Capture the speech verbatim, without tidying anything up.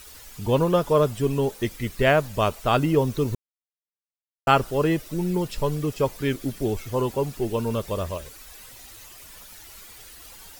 গণনা করার জন্য একটি ট্যাব বা তালি অন্তর্ভুক্ত, তারপরে পূর্ণ ছন্দ চক্রের উপস্বরকম্প গণনা করা হয়।